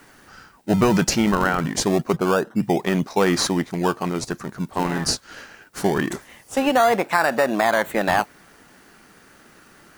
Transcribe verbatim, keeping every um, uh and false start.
we'll build a team around you. So we'll put the right people in place so we can work on those different components for you. So, you know, it kind of doesn't matter if you're an athlete.